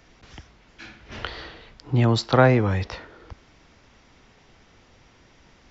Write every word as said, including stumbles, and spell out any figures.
не устраивает